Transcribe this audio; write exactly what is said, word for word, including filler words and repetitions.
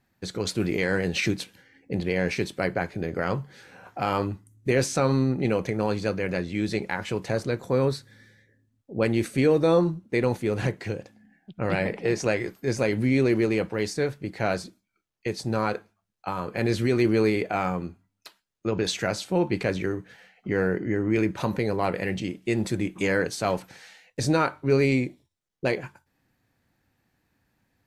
just goes through the air and shoots into the air and shoots right back into the ground. Um, there's some, you know, technologies out there that's using actual Tesla coils. When you feel them, they don't feel that good. All right. Okay. It's like, it's like really, really abrasive because it's not, um, and it's really, really um, a little bit stressful because you're, you're, you're really pumping a lot of energy into the air itself. It's not really like,